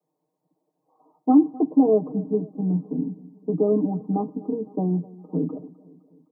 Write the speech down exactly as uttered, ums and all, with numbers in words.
Once the player completes the mission, the game automatically saves progress.